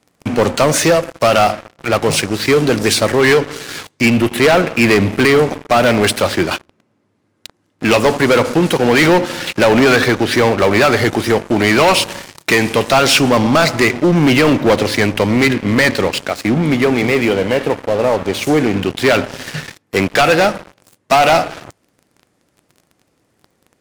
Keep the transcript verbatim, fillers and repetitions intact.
importancia para la consecución del desarrollo industrial y de empleo para nuestra ciudad. Los dos primeros puntos, como digo, la unidad de ejecución, la unidad de ejecución uno y dos, que en total suman más de un millón cuatrocientos mil metros, casi un millón y medio de metros cuadrados de suelo industrial en carga para